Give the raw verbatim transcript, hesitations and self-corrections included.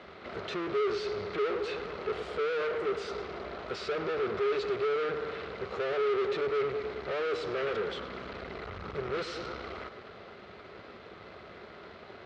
The tube is built before it's assembled and glazed together. The quality of the tubing, all this matters. In this